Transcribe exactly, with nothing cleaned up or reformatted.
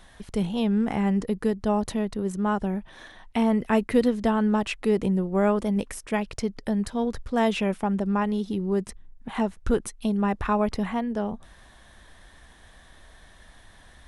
to him and a good daughter to his mother, and I could have done much good in the world and extracted untold pleasure from the money he would have put in my power to handle.